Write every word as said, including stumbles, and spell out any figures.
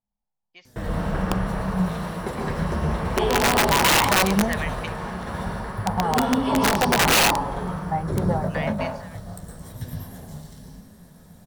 किस सेवेंटी हाँ nineteen seventy